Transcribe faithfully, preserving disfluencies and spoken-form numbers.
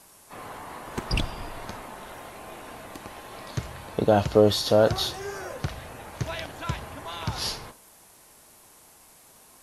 We got first touch.